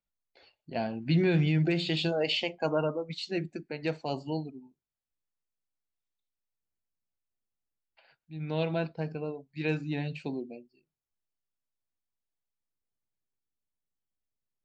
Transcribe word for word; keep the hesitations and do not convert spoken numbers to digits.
Yani bilmiyorum, yirmi beş yaşında eşek kadar adam için de bir tık bence fazla olur bu. Bir normal takılalım. Biraz iğrenç olur bence.